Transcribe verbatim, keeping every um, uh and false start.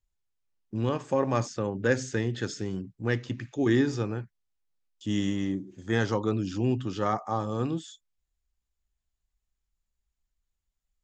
uma formação decente, assim, uma equipe coesa, né? Que venha jogando junto já há anos.